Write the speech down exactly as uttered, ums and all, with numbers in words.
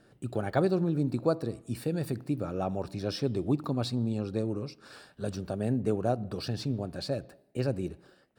I quan acabi dos mil vint-i-quatre i fem efectiva l'amortització de vuit coma cinc milions d'euros, l'Ajuntament deurà dos-cents cinquanta-set, és a dir,